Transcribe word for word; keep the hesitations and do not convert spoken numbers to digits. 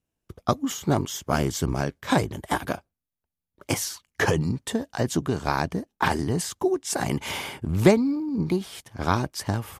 Ausnahmsweise mal keinen Ärger. Es könnte also gerade alles gut sein, wenn nicht Ratsherr